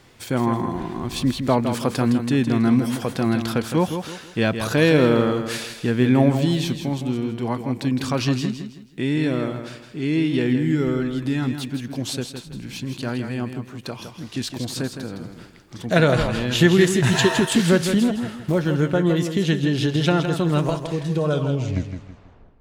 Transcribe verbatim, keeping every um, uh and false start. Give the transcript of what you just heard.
faire un, un film qui parle de fraternité et d'un amour fraternel très fort. Et après, euh, il y avait l'envie, je pense, de, de raconter une tragédie. Et euh, et il y a eu euh, l'idée un petit peu du concept du film qui arrivait un peu plus tard. Qu'est-ce concept euh, Alors, je vais vous laisser pitcher tout de suite votre film. Moi, je ne veux pas m'y risquer. J'ai, j'ai déjà l'impression de m'avoir trop dit dans l'annonce.